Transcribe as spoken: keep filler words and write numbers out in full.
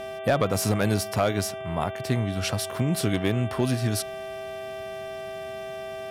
Ja, aber das ist am Ende des Tages Marketing, wie du schaffst, Kunden zu gewinnen, positives